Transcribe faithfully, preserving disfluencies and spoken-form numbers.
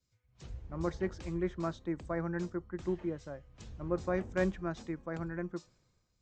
Number six, English Mastiff, five hundred fifty-two P S I. Number five, French Mastiff, five hundred fifty.